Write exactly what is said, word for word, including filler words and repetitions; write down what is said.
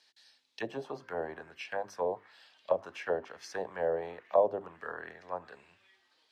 Digges was buried in the chancel of the church of Saint Mary, Aldermanbury, London.